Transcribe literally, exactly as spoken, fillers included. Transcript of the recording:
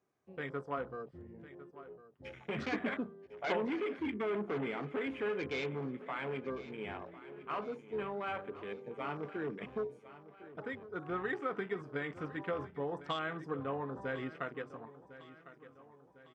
I think that's why I voted for you. I think that's why I voted for you. I mean, you can keep voting for me. I'm pretty sure the game when you finally vote me out, I'll just, you know, laugh at you because I'm the crewmate. I think the reason I think it's Vinx is because both times when no one is dead, he's trying to get someone.